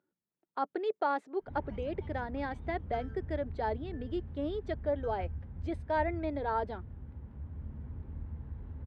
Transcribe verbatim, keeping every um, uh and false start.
अपनी passbook update कराने आस्तै बैंक कर्मचारियें मिगी केईं चक्कर लोआए जिस कारण में नराज आं।